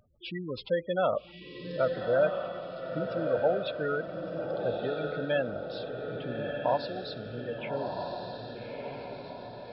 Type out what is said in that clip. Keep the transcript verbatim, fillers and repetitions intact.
She was taken up. After that, he, through the Holy Spirit, had given commandments to the apostles whom he had chosen.